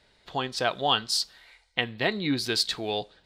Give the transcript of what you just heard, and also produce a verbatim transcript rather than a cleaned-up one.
points at once, and then use this tool